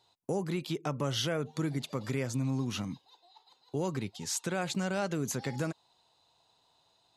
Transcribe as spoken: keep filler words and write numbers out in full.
Огрики обожают прыгать по грязным лужам. Огрики страшно радуются, когда